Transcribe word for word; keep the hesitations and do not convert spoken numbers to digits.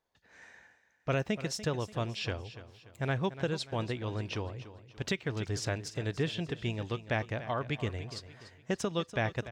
But I think it's still a fun show, and I hope that it's one that you'll enjoy, particularly since, in addition to being a look back at our beginnings, it's a look back at